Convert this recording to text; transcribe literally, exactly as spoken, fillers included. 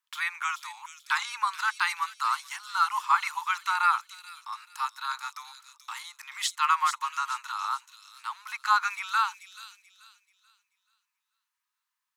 ಟ್ರೈನ್ಗಳದು time ಅಂದ್ರ time ಅಂತ ಎಲ್ಲಾರು ಹಾಡಿ ಹೊಗಳ್ತಾರ. ಅಂತಾದ್ರಾಗ ಅದು ಐದ್ ನಿಮಿಷ ತಡ ಮಾಡಿ ಬಂದದಂದ್ರ ನಂಬ್ಲಿಕ್ಕಾಗಂಗಿಲ್ಲ.